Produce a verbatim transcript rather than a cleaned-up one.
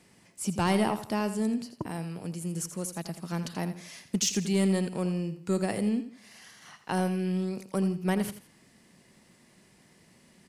sie beide auch da sind ähm, und diesen Diskurs weiter vorantreiben mit Studierenden und BürgerInnen. Ähm, und meine